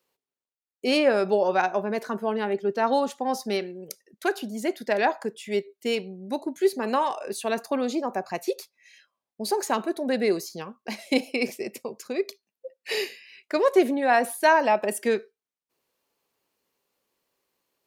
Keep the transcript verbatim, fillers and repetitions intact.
Et heu, bon, on va on va mettre un peu en lien avec le tarot, je pense, mais mmh, toi, tu disais tout à l'heure que tu étais beaucoup plus maintenant, heu, sur l'astrologie dans ta pratique. On sent que c'est un peu ton bébé aussi, hein, et que c'est ton truc. Comment tu es venue à ça, là? Parce que